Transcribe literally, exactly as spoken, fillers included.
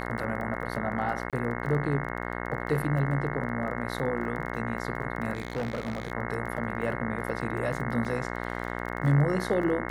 encontrarme con una persona más, pero creo que opté finalmente por mudarme solo. Tenía esta oportunidad de compra, como te conté, de un familiar con medio facilidades, entonces me mudé solo